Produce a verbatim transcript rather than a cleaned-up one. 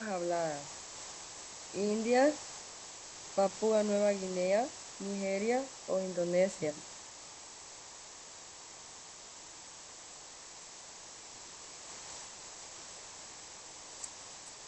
habladas: India, Papúa Nueva Guinea, Nigeria o Indonesia.